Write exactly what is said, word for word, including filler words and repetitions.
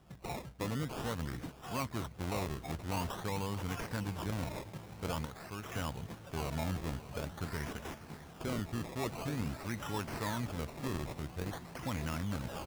By the mid seventies, rock was bloated with long solos and extended jams, but on their first album, the Ramones went back to basics. Done through fourteen three-chord songs and a flute that takes twenty-nine minutes.